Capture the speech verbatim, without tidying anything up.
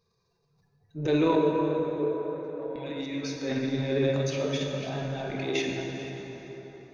The logo normally used by engineering, construction, and navigation.